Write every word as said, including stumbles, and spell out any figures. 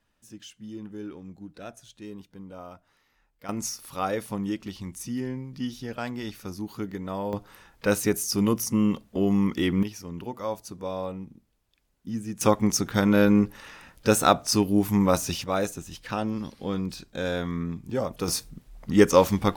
spielen will, um gut dazustehen. Ich bin da ganz frei von jeglichen Zielen, die ich hier reingehe. Ich versuche genau das jetzt zu nutzen, um eben nicht so einen Druck aufzubauen, easy zocken zu können, das abzurufen, was ich weiß, dass ich kann und ähm, ja, das jetzt auf dem Parcours